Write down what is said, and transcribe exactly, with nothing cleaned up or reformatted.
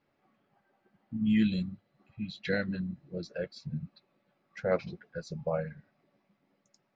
Muhlin, whose German was excellent, travelled as a buyer.